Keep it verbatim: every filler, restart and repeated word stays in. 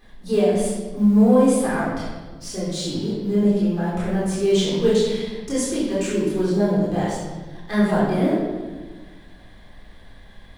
Yes, Moissart, said she, mimicking my pronunciation, which, to speak the truth, was none of the best. And what then?